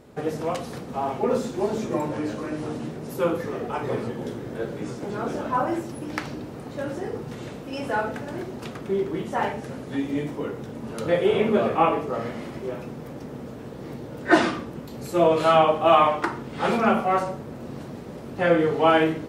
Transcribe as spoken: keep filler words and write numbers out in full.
Yes, what? Uh, what is what is ground-based arrangement? So, uh, I'm going to. And also, how is P chosen? P is arbitrary? P, which side? The input. Uh, the input arbitrary. Yeah. So now, um, I'm going to first tell you why